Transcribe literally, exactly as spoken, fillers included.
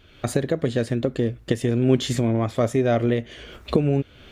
cerca, pues ya siento que, que sí es muchísimo más fácil darle como un